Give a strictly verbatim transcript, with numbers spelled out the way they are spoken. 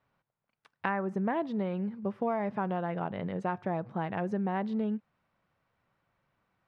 I was imagining, before I found out I got in, it was after I applied, I was imagining